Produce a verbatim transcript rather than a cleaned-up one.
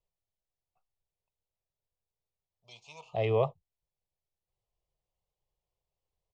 بيطير. ايوه.